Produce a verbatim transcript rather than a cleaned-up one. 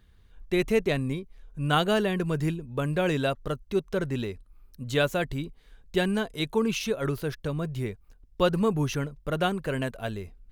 तेथे त्यांनी नागालँडमधील बंडाळीला प्रत्युत्तर दिले, ज्यासाठी त्यांना एकोणीसशे अडुसष्ट मध्ये पद्मभूषण प्रदान करण्यात आले.